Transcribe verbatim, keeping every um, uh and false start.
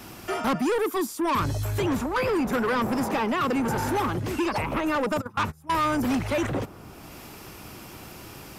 A beautiful swan. Things really turned around for this guy now that he was a swan. He got to hang out with other hot swans and eat cake.